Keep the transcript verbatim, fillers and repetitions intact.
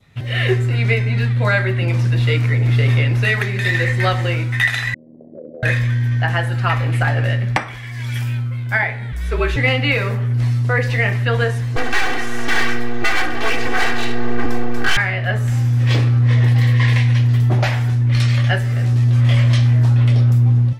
So you, you just pour everything into the shaker and you shake it. And today we're using this lovely that has the top inside of it. All right, so what you're gonna do, first you're gonna fill this, way too much. All right, that's, that's good.